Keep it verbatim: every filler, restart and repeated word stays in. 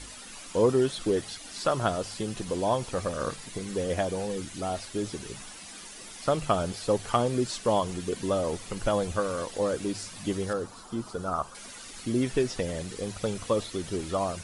odors which somehow seemed to belong to her whom they had only last visited. Sometimes so kindly strong did it blow, compelling her, or at least giving her excuse enough, to leave his hand and cling closely to his arm.